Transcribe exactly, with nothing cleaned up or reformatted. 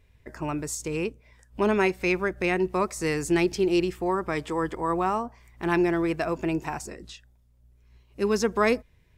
at Columbus State. One of my favorite banned books is nineteen eighty-four by George Orwell, and I'm going to read the opening passage. It was a bright